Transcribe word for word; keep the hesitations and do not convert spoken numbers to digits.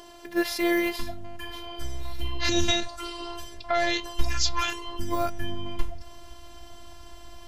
this series. Alright, guess what? What?